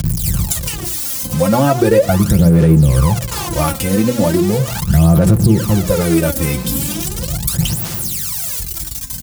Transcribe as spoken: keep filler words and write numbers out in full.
Mwana wa mbere arutaga wĩra Inooro, wa kerĩ nĩ mwarimũ na wa gatatũ arutaga wĩra bengi.